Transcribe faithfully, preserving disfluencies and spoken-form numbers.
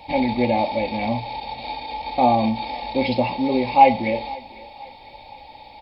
under grit out right now, um, which is a really high grit.